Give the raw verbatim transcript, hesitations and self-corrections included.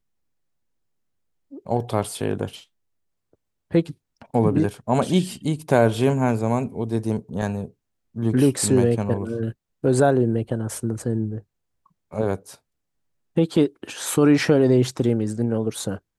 O tarz şeyler Peki di- olabilir. Ama ilk ilk tercihim her zaman o dediğim yani lüks bir lüks bir mekan mekan. olur. Evet. Özel bir mekan aslında senin de. Evet. Peki şu soruyu şöyle değiştireyim iznin olursa.